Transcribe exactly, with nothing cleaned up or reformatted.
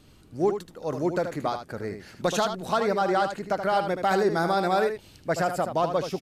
Vote और voter की बात कर रहे हैं। बशारत बुखारी हमारी आज की तकरार में पहले मेहमान हमारे। बशारत साहब बहुत बहुत शुक्रिया।